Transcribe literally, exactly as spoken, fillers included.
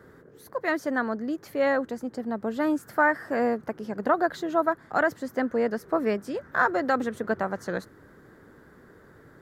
Skupiam się na modlitwie, uczestniczę w nabożeństwach, yy, takich jak Droga Krzyżowa oraz przystępuję do spowiedzi, aby dobrze przygotować się do